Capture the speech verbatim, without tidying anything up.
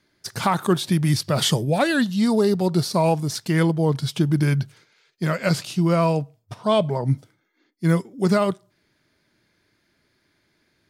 CockroachDB special? Why are you able to solve the scalable and distributed, you know, S Q L problem, you know, without